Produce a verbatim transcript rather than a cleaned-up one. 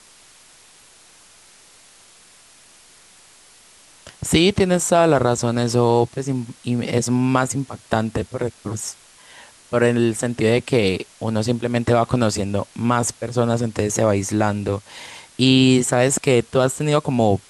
Sí, tienes toda la razón, eso pues im- im- es más impactante por, el- pues, por el sentido de que uno simplemente va conociendo más personas, entonces se va aislando. Y sabes que tú has tenido como